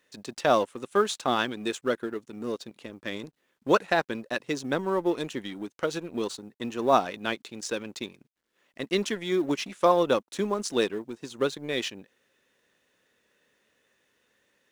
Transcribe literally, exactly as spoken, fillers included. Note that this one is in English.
to tell for the first time in this record of the militant campaign what happened at his memorable interview with President Wilson in July nineteen seventeen, an interview which he followed up two months later with his resignation.